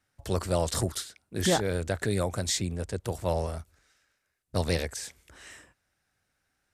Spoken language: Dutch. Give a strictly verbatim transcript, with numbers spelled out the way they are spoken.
wel het goed. Dus ja. uh, daar kun je ook aan zien dat het toch wel, uh, wel werkt.